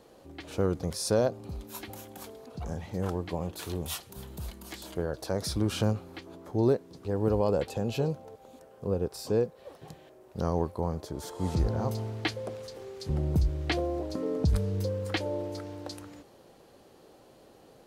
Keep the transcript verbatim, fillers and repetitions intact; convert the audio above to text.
So everything's set. And here we're going to spray our tack solution, pull it, get rid of all that tension, let it sit. Now we're going to squeegee it out.